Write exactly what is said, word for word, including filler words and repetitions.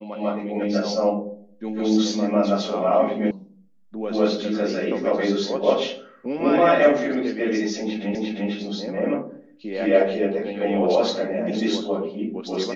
uma, uma recomendação de um cinema nacional, de duas, duas dicas aí, talvez você goste. Uma, uma é um filme que teve recentemente no cinema, que é aquele que até ganhou o Oscar, né? Ainda estou aqui, gostei